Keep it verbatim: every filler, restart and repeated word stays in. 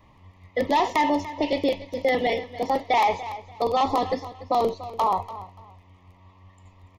The blood samples taken to determine cause of death were lost or disposed of.